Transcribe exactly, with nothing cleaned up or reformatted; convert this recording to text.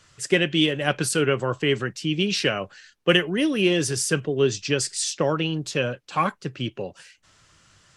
it's going to be an episode of our favorite T V show, but it really is as simple as just starting to talk to people.